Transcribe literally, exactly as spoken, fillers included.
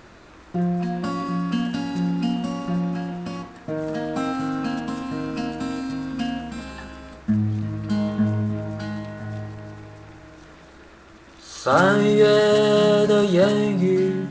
三月的烟雨